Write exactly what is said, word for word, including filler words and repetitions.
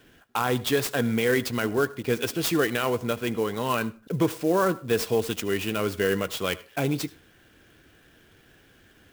I just am married to my work because, especially right now with nothing going on, before this whole situation, I was very much like, I need to